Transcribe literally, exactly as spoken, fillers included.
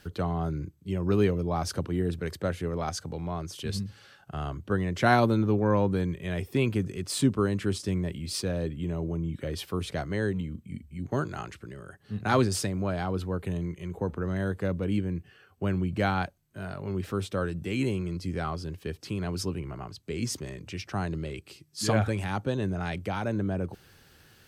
worked on, you know, really over the last couple of years, but especially over the last couple of months, just mm-hmm. um, bringing a child into the world. And, and I think it, it's super interesting that you said, you know, when you guys first got married, you you, you weren't an entrepreneur. Mm-hmm. And I was the same way. I was working in, in corporate America, but even when we got, uh, when we first started dating in two thousand fifteen, I was living in my mom's basement, just trying to make something yeah. happen. And then I got into medical.